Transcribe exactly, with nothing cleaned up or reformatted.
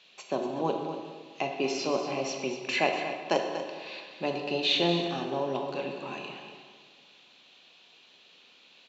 The mood episode has been tracked. Medication are no longer required.